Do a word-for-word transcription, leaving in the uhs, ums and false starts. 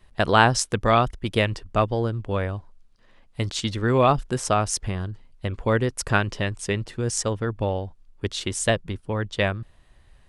At last the broth began to bubble and boil, and she drew off the saucepan and poured its contents into a silver bowl, which she set before Jem.